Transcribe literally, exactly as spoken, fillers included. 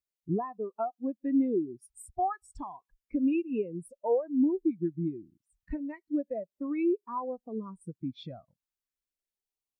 Lather up with the news, sports talk, comedians, or movie reviews. Connect with that three-hour philosophy show.